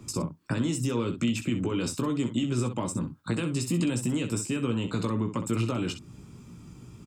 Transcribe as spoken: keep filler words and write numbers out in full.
Они сделают пи эйч пи более строгим и безопасным. Хотя в действительности нет исследований, которые бы подтверждали, что